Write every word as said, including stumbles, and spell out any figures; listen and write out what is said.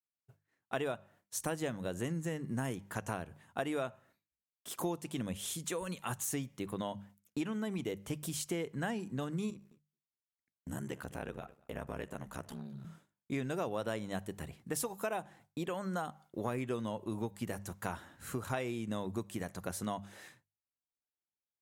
あるいはスタジアムが全然ないカタール、あるいは気候的にも非常に暑いっていう、このいろんな意味で適してないのに、なんでカタールが選ばれたのかというのが話題になってたり、でそこからいろんな賄賂の動きだとか腐敗の動きだとか、その